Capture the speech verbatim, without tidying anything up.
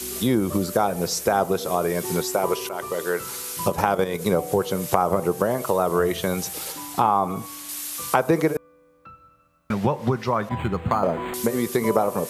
you, who's got an established audience, an established track record of having, you know, Fortune five hundred brand collaborations, um, I think it is. And what would draw you to the product? Maybe thinking about it from a